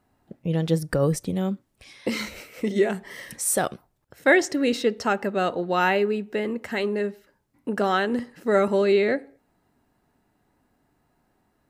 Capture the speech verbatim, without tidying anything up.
You don't just ghost, you know? Yeah. So first, we should talk about why we've been kind of gone for a whole year.